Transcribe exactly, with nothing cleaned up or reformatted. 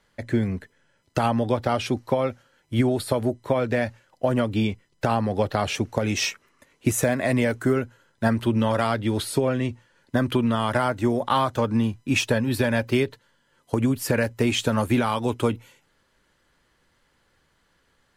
nekünk támogatásukkal, jó szavukkal, de anyagi támogatásukkal is, hiszen enélkül nem tudna a rádió szólni, nem tudna a rádió átadni Isten üzenetét, hogy úgy szerette Isten a világot, hogy